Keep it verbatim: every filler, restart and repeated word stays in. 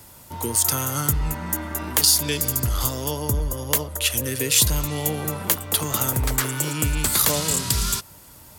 گفتن مثل اینها که نوشتم و تو هم میخوای.